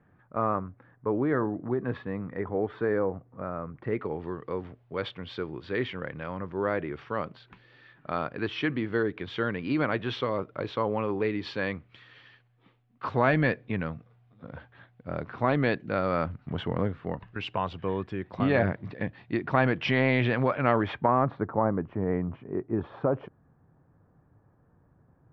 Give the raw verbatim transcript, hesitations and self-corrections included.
Um, but we are witnessing a wholesale um, takeover of Western civilization right now on a variety of fronts. Uh, this should be very concerning. Even I just saw I saw one of the ladies saying, climate, you know, uh, uh, climate. Uh, what's what I'm looking for? Responsibility. Climate. Yeah, uh, climate change, and what and our response to climate change is such